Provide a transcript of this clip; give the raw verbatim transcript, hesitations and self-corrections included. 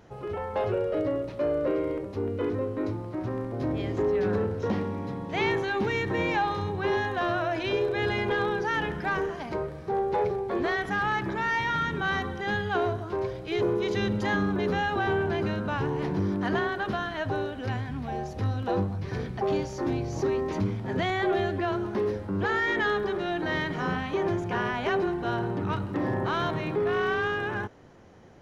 Yes, George. There's a weepy old willow, he really knows how to cry. And that's how I cry on my pillow, if you should tell me farewell and goodbye. I lie by a birdland west below. Kiss me sweet, and then we'll go flying off to birdland high in the sky up above. Oh, I'll be